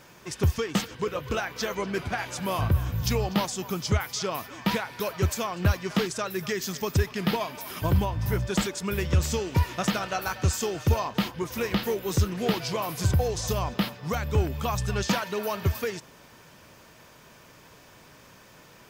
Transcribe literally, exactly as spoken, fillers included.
Face to face with a black Jeremy Paxman. Jaw muscle contraction. Cat got your tongue, now you face allegations for taking bunks. Among fifty-six million souls, I stand out like a soul farm with flamethrowers and war drums. It's awesome. Raggle, casting a shadow on the face.